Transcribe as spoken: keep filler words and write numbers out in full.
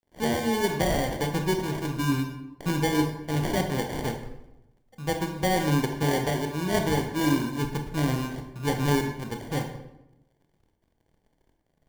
Certainly it does that the business would be conveyed in a separate trip, but the Baron declared that it never agreed with the plans he had made for the trip.